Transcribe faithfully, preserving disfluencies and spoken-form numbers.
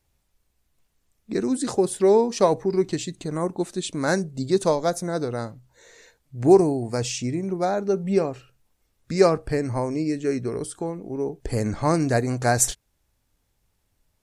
یه روزی خسرو شاپور رو کشید کنار، گفتش من دیگه طاقت ندارم، برو و شیرین رو بردار بیار بیار پنهانی یه جایی درست کن، او رو پنهان در این قصر